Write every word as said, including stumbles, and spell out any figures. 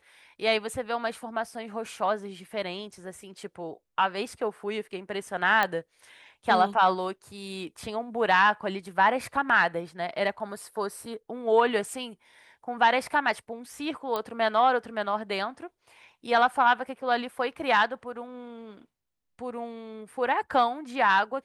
E aí você vê umas formações rochosas diferentes, assim, tipo, a vez que eu fui, eu fiquei impressionada que ela Hum. falou que tinha um buraco ali de várias camadas, né? Era como se fosse um olho, assim, com várias camadas, tipo um círculo, outro menor, outro menor dentro. E ela falava que aquilo ali foi criado por um, por um furacão de água